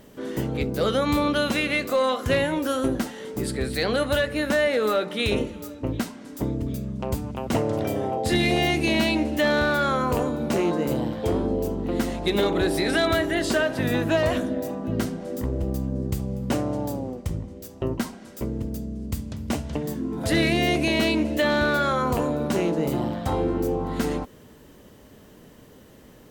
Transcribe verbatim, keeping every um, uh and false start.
Que todo mundo vive correndo, esquecendo pra que veio aqui. Diga então, baby, que não precisa mais deixar de viver. Diga então, baby.